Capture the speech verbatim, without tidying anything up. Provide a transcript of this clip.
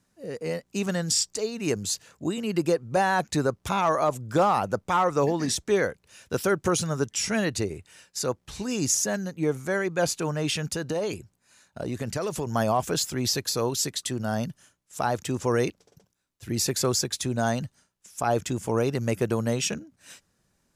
even in stadiums. We need to get back to the power of God, the power of the Holy Spirit, the third person of the Trinity. So please send your very best donation today. Uh, you can telephone my office, three six zero, six two nine, five two four eight, three six zero, six two nine, five two four eight, and make a donation.